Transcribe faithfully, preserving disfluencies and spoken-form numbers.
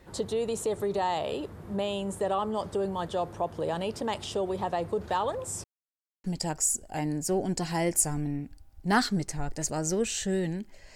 To do this every day means that I'm not doing my job properly. I need to make sure we have a good balance. Mittags einen so unterhaltsamen Nachmittag, das war so schön.